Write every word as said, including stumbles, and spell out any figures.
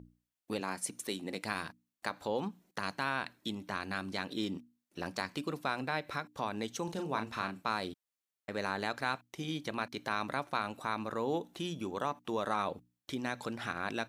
เวลา สิบสี่นาฬิกากับผมตาตาอินตานามยางอินหลังจากที่คุณฟังได้พักผ่อนในช่วงเที่ยงวันผ่านไปได้เวลาแล้วครับที่จะมาติดตามรับฟังความรู้ที่อยู่รอบตัวเราที่น่าค้นหาและ